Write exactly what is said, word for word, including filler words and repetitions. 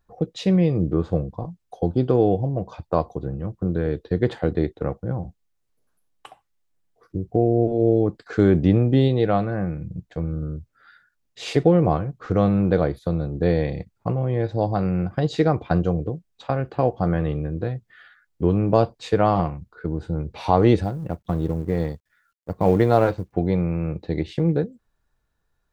호치민 묘소인가? 거기도 한번 갔다 왔거든요. 근데 되게 잘 돼 있더라고요. 그리고 그 닌빈이라는 좀 시골 마을 그런 데가 있었는데 하노이에서 한 1시간 반 정도 차를 타고 가면 있는데 논밭이랑 그 무슨 바위산 약간 이런 게 약간 우리나라에서 보긴 되게 힘든